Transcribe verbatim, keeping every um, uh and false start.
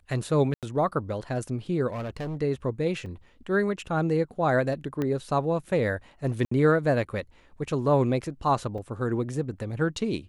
And so Missus Rockerbilt has them here on a ten days probation, during which time they acquire that degree of savoir-faire and veneer of etiquette, which alone makes it possible for her to exhibit them at her tea.